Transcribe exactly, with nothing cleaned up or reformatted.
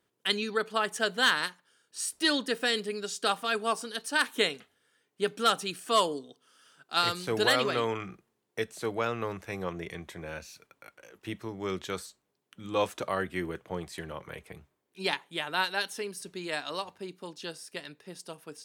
And you reply to that, still defending the stuff I wasn't attacking. You bloody fool. Um, it's a but well-known... Anyway, It's a well-known thing on the internet. People will just love to argue with points you're not making. Yeah, yeah, that that seems to be it. A lot of people just getting pissed off with